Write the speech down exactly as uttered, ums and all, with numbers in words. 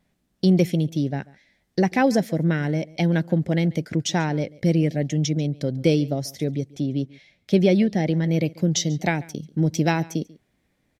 In definitiva, la causa formale è una componente cruciale per il raggiungimento dei vostri obiettivi, che vi aiuta a rimanere concentrati, motivati